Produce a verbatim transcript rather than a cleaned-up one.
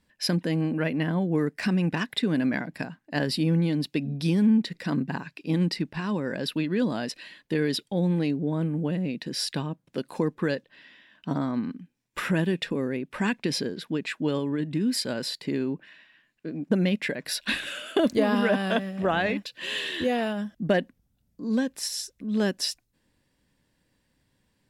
something right now we're coming back to in America as unions begin to come back into power, as we realize there is only one way to stop the corporate um, predatory practices, which will reduce us to the matrix. Yeah. Right? Yeah. But let's let's